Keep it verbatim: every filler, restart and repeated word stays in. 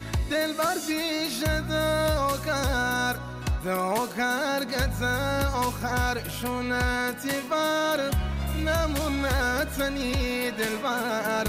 دلبر پیش آخر و آخر گت آخر شونتی بر نمونه تنی دلبر